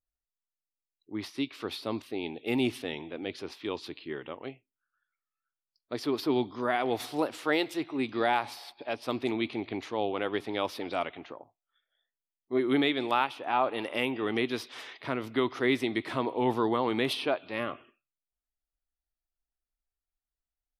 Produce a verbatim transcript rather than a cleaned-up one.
We seek for something, anything that makes us feel secure, don't we? Like so, so we'll gra- we'll fl- frantically grasp at something we can control when everything else seems out of control. We, we may even lash out in anger. We may just kind of go crazy and become overwhelmed. We may shut down.